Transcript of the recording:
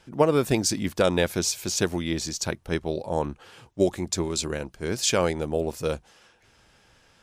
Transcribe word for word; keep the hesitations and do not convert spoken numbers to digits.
One of the things that you've done now for, for several years is take people on walking tours around Perth, showing them all of the